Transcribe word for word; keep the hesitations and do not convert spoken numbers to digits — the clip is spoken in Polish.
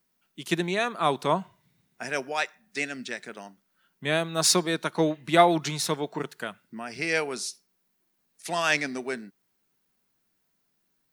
I kiedy mijałem auto, I had a white denim jacket on. Miałem na sobie taką białą jeansową kurtkę. My hair was flying in the wind.